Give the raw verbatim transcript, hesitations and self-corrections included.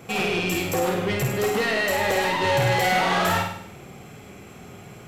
गोविंद जय जय।